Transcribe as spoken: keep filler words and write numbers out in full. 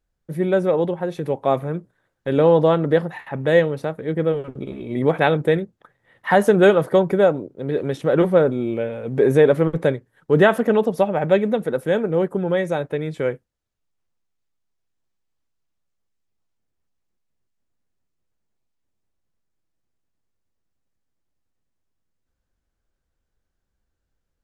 الفيل الازرق برضه محدش يتوقعها، فاهم؟ اللي هو موضوع انه بياخد حبايه ومش عارف ايه وكده يروح لعالم تاني. حاسس ان دايما افكارهم كده م- مش مألوفه ال- ب- زي الافلام التانيه. ودي على فكره نقطه بصراحه بحبها جدا في الافلام، ان هو يكون مميز عن التانيين شويه.